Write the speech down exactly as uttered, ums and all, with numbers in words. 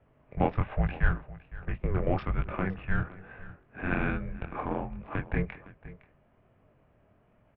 mobile phone here, making the most of the time here, and um, I think